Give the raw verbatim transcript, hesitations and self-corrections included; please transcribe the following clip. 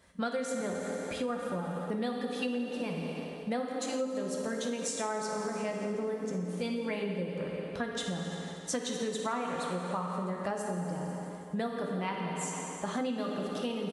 Mother's milk, pure flow, the milk of human kin. Milk, too, of those burgeoning stars overhead redolent in thin rain vapor, punch milk, such as those rioters will quaff in their guzzling death. Milk of madness, the honey milk of Canaan